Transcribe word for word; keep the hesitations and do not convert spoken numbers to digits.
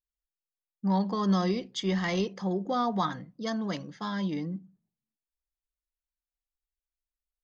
我個女住喺土瓜灣欣榮花園